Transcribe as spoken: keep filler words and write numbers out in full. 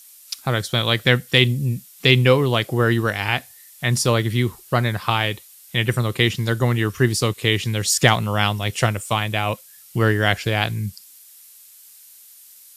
how to explain it? Like they they they know like where you were at, and so like if you run and hide in a different location, they're going to your previous location. They're scouting around, like trying to find out where you're actually at. And